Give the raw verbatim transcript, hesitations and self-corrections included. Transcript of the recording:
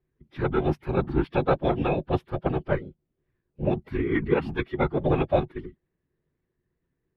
ଶିକ୍ଷା ବ୍ୟବସ୍ଥାର ଧୃଷ୍ଟତାପୂର୍ଣ୍ଣ ଉପସ୍ଥାପନ ପାଇଁ ମୁଁ ଥ୍ରୀ ଇଡିୟଟ୍ସ ଦେଖିବାକୁ ଭଲ ପାଉଥିଲି।